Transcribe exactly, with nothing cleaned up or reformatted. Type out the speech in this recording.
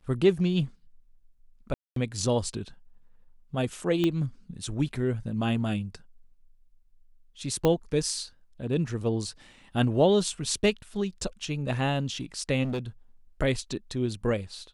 Forgive me, but I am exhausted. My frame is weaker than my mind." She spoke this at intervals, and Wallace, respectfully touching the hand she extended, pressed it to his breast.